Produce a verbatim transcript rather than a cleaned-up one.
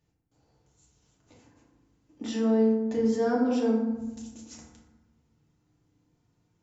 джой ты замужем